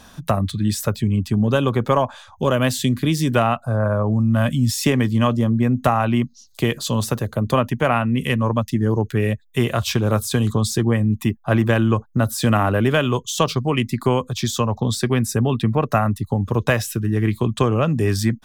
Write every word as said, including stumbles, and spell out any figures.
tanto degli Stati Uniti, un modello che però ora è messo in crisi da eh, un insieme di nodi ambientali che sono stati accantonati per anni e normative europee e accelerazioni conseguenti a livello nazionale. A livello sociopolitico ci sono conseguenze molto importanti, con proteste degli agricoltori olandesi